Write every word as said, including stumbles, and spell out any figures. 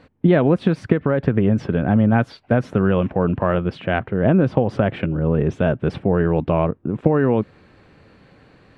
Yeah, well, let's just skip right to the incident. I mean, that's that's the real important part of this chapter and this whole section. Really, is that this four-year-old daughter, four-year-old